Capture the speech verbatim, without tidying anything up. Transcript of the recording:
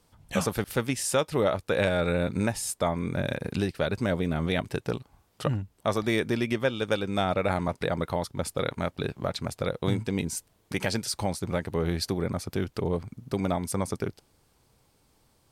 Ja. Alltså för, för vissa tror jag att det är nästan eh, likvärdigt med att vinna en V M-titel. Tror jag. Mm. Alltså det, det ligger väldigt, väldigt nära det här med att bli amerikansk mästare, med att bli världsmästare. Och mm. inte minst, det är kanske inte så konstigt med tanke på hur historien har sett ut och dominansen har sett ut.